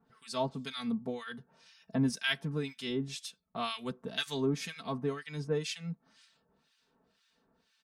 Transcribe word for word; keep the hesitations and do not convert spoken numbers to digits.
who's also been on the board and is actively engaged uh, with the evolution of the organization.